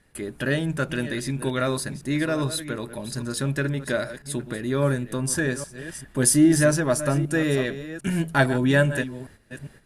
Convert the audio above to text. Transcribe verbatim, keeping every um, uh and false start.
que treinta, treinta y cinco grados centígrados, pero con sensación térmica superior, entonces, pues sí, se hace bastante agobiante.